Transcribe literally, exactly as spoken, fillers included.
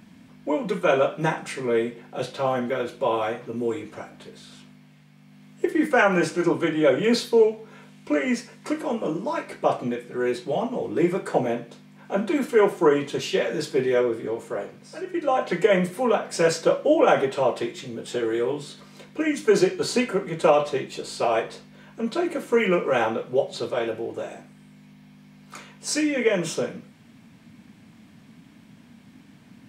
will develop naturally as time goes by, the more you practice. If you found this little video useful, please click on the like button if there is one, or leave a comment, and do feel free to share this video with your friends. And if you'd like to gain full access to all our guitar teaching materials, please visit the Secret Guitar Teacher site and take a free look round at what's available there. See you again soon.